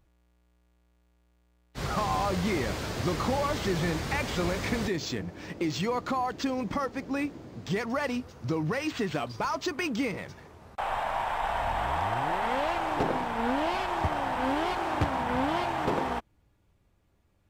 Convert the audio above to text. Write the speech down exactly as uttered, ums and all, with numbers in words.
Oh yeah, the course is in excellent condition. Is your car tuned perfectly? Get ready, the race is about to begin.